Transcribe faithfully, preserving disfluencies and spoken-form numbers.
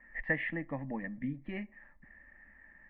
Chceš-li kovbojem býti,